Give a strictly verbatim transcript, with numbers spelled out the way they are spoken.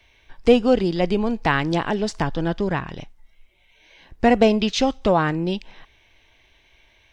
dei gorilla di montagna allo stato naturale. Per ben diciotto anni